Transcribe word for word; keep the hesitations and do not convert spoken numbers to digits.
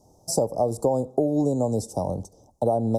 So I was going all in on this challenge, and I